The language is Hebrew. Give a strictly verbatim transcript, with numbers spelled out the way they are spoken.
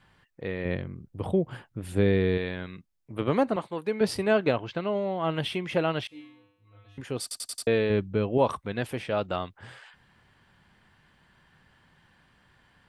וכו', ו... ובאמת אנחנו עובדים בסינרגיה, אנחנו שתנו אנשים של אנשים, אנשים שעושים ברוח, בנפש האדם.